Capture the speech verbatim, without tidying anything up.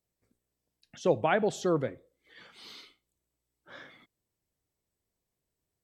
So, Bible survey.